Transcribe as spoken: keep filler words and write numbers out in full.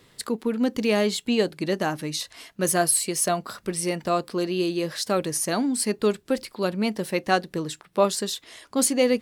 por materiais biodegradáveis, mas a associação que representa a hotelaria e a restauração, um setor particularmente afetado pelas propostas, considera